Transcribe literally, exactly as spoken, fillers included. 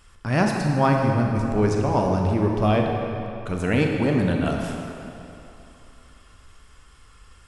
I asked him why he went with boys at all, and he replied, "'Cause there ain't women enough."